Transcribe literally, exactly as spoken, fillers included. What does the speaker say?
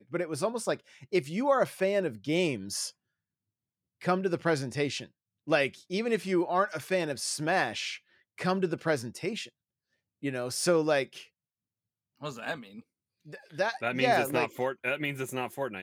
but it was almost like, if you are a fan of games, come to the presentation. Like, even if you aren't a fan of Smash, come to the presentation, you know? So like, what does that mean? Th- that that means yeah, it's like, not Fort. That means it's not Fortnite.